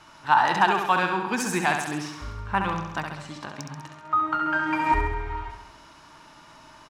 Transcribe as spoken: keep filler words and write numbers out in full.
Halt, hallo Frau Delvaux, grüße Sie herzlich. Hallo, danke, dass ich da bin.